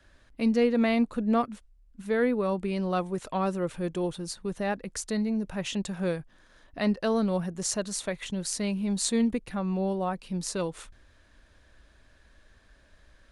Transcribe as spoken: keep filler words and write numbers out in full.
Indeed, a man could not very well be in love with either of her daughters without extending the passion to her, and Eleanor had the satisfaction of seeing him soon become more like himself.